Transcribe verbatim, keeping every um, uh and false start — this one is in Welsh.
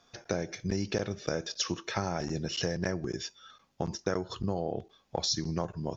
Rhedeg neu gerdded trwy'r cae yn y lle newydd, ond dewch nôl os yw'n ormod.